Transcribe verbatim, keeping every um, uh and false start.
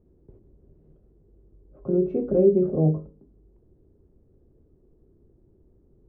включи крейзи фрог